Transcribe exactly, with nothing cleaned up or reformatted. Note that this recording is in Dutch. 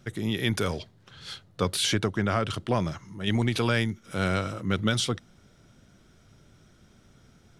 in je Intel. Dat zit ook in de huidige plannen. Maar je moet niet alleen uh, met menselijk